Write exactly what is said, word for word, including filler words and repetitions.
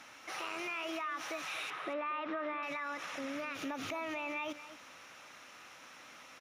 यहाँ पे मलाई वगैरह होती है, मगर मैंने